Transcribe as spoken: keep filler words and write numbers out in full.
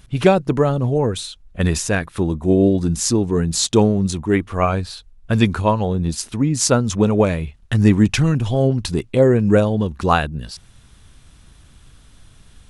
He got the brown horse, and his sack full of gold and silver and stones of great price. And then Conall and his three sons went away, and they returned home to the Erin realm of gladness.